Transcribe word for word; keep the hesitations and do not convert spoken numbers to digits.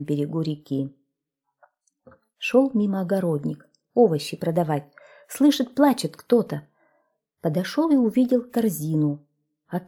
берегу реки. Шел мимо огородник, овощи продавать. Слышит, плачет кто-то. Подошел и увидел корзину. А